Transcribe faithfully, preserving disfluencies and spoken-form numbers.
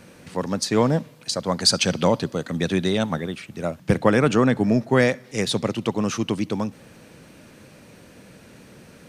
formazione, è stato anche sacerdote, poi ha cambiato idea, magari ci dirà per quale ragione. Comunque è soprattutto conosciuto Vito Mancuso